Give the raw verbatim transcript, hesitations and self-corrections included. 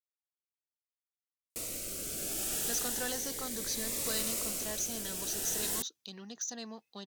Los controles de conducción pueden encontrarse en ambos extremos, en un extremo o en